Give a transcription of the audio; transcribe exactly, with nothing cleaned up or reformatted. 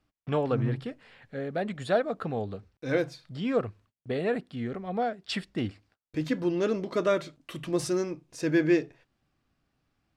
Ne olabilir Hı-hı. ki? E, bence güzel bir akım oldu. Evet. Giyiyorum. Beğenerek giyiyorum ama çift değil. Peki bunların bu kadar tutmasının sebebi